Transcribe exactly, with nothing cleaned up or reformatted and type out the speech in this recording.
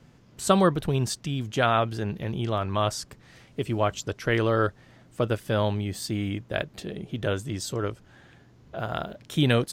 somewhere between Steve Jobs and, and Elon Musk. If you watch the trailer for the film, you see that uh, he does these sort of uh, keynote